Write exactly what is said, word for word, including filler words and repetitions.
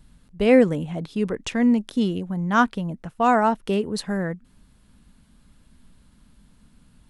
Barely had Hubert turned the key when knocking at the far-off gate was heard.